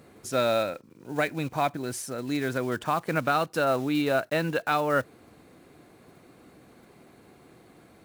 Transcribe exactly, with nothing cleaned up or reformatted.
Uh, right-wing populist uh, leaders that we were talking about. Uh, we uh, end our